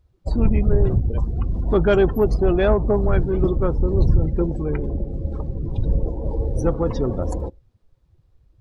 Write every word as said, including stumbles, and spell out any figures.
Măsurile pe care pot să le iau, tocmai pentru ca să nu se întâmple zăpăcel de asta.